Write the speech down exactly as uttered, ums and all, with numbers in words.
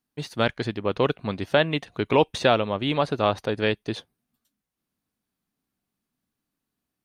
Vist märkasid juba Dortmundi fännid, kui Klopp seal oma viimased aastaid veetis.